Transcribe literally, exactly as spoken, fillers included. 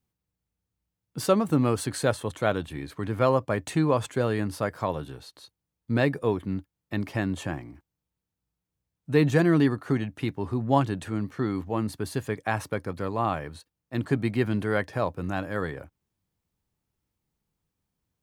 Some of the most successful strategies were developed by two Australian psychologists, Meg Oten and Ken Cheng. They generally recruited people who wanted to improve one specific aspect of their lives and could be given direct help in that area.